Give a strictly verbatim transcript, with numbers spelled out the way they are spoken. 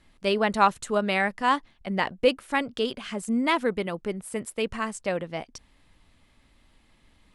They went off to America, and that big front gate has never been opened since they passed out of it.